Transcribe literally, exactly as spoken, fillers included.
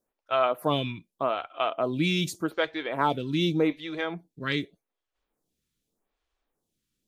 uh, from uh, a, a league's perspective and how the league may view him, right?